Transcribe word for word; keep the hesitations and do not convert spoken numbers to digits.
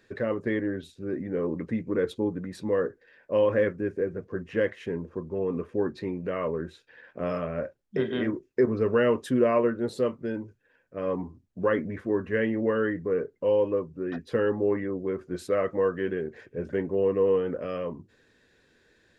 the commentators, the, you know, the people that's supposed to be smart, all have this as a projection for going to fourteen dollars. Uh, mm-hmm. it, it, it was around two dollars and something um, right before January, but all of the turmoil with the stock market and has been going on. Um,